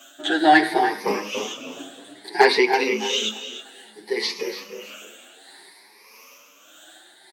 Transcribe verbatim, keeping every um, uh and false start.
to thy faith, as it is this day.